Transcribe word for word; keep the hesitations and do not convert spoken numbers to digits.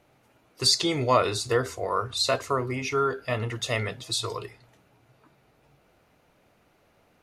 The scheme was, therefore, set for a leisure and entertainment facility.